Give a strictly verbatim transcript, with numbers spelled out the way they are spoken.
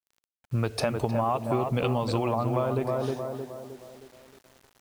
Mit Tempomat wird mir immer so langweilig.